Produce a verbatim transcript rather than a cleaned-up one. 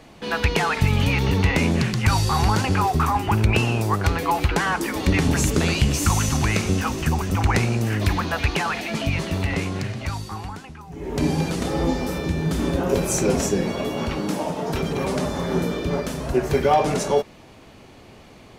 Not the galaxy here today. Yo, I'm on the go, come with me. We're gonna go fly to different space. Coast away, yo, coast away. To another galaxy here today. Yo, I'm on the go. That's so sick. It's the Goblin Sculpture.